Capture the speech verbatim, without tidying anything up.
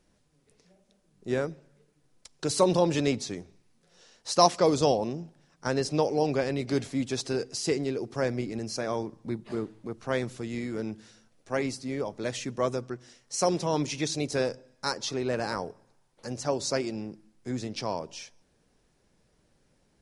Yeah? Because sometimes you need to. Stuff goes on, and it's not longer any good for you just to sit in your little prayer meeting and say, oh, we, we're, we're praying for you and praise you, oh, bless you, brother. Sometimes you just need to actually let it out and tell Satan who's in charge.